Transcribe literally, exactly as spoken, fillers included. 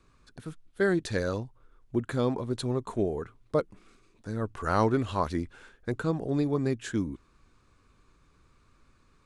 if a fairy tale would come of its own accord, but they are proud and haughty, and come only when they choose.